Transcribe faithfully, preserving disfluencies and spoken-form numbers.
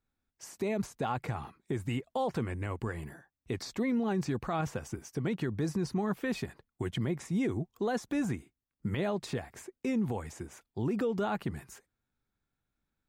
Stamps dot com is the ultimate no-brainer. It streamlines your processes to make your business more efficient, which makes you less busy. Mail checks, invoices, legal documents,